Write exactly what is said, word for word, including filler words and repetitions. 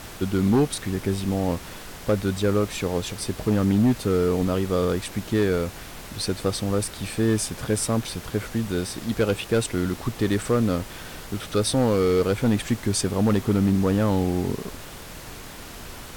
de mots, parce qu'il y a quasiment pas de dialogue sur, sur ces premières minutes. Euh, on arrive à expliquer euh, de cette façon-là ce qu'il fait. C'est très simple, c'est très fluide, c'est hyper efficace. Le, le coup de téléphone, euh, de toute façon, euh, Refn explique que c'est vraiment l'économie de moyens au,